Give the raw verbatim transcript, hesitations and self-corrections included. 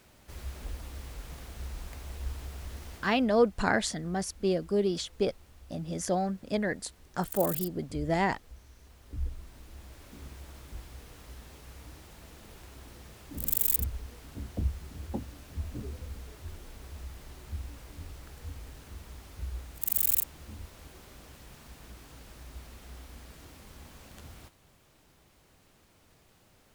I knowed Parson must be a goodish bit in his own innards afore he would do that.